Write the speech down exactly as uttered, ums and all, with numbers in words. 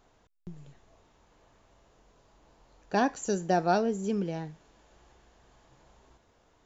как создавалась земля.